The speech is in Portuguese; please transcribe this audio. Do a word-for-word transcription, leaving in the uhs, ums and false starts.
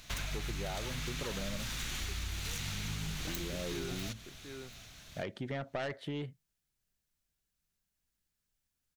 Um pouco de água não tem problema, né? E aí, aí que vem a parte